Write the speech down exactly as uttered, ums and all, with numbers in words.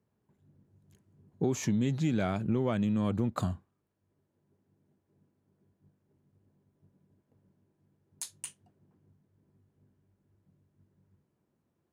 Oṣù méjìlá ló wà nínú ọdún kan.